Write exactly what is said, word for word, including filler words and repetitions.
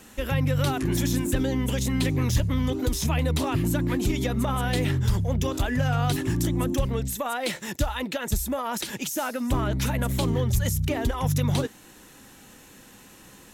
reingeraten. Zwischen Semmeln, Brüchen, Necken, Schritten und nem Schweinebraten. Sagt man hier ja Mai und dort Alert. Trinkt man dort null zwei, da ein ganzes Maß. Ich sage mal, keiner von uns ist gerne auf dem Holz.